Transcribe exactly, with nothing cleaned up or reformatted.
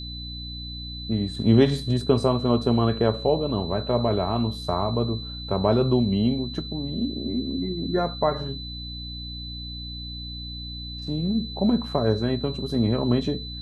Isso. Em vez de descansar no final de semana, que é a folga, não. Vai trabalhar no sábado, trabalha domingo, tipo, e, e a parte. Sim, como é que faz, né? Então, tipo assim, realmente.